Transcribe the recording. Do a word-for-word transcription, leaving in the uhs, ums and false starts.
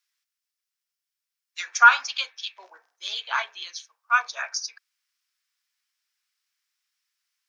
They're trying to get people with vague ideas for projects to